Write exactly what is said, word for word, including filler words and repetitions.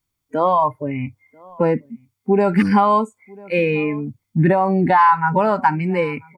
todo fue, fue puro caos, eh, bronca. Me acuerdo también de,